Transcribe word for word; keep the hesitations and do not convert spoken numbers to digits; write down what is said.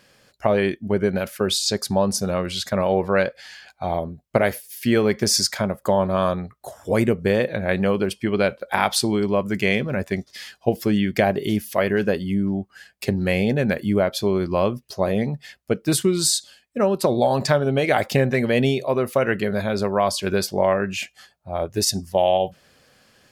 probably within that first six months, and I was just kind of over it. Um, but I feel like this has kind of gone on quite a bit. And I know there's people that absolutely love the game. And I think hopefully you got a fighter that you can main and that you absolutely love playing. But this was, you know, it's a long time in the making. I can't think of any other fighter game that has a roster this large, uh, this involved.